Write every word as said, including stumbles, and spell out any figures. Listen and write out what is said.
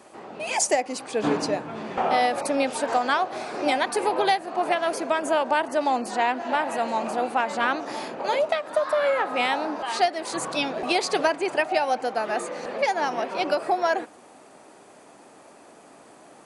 Jest to jakieś przeżycie. W czym mnie przekonał? Nie, znaczy w ogóle wypowiadał się bardzo, bardzo mądrze, bardzo mądrze uważam. No i tak to, to ja wiem. Przede wszystkim jeszcze bardziej trafiało to do nas. Wiadomo, jego humor.